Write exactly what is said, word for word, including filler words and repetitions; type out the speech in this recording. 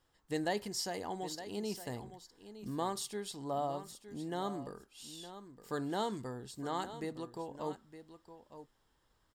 then they can say almost anything. Almost anything. Monsters love Monsters numbers. Love numbers. For numbers, For not numbers, biblical. Not op- biblical op-